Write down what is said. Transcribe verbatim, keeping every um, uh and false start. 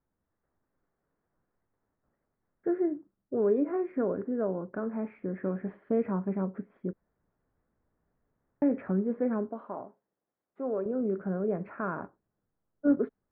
就是我一开始我记得我刚开始的时候是非常非常不习，但是成绩非常不好，就我英语可能有点差，就是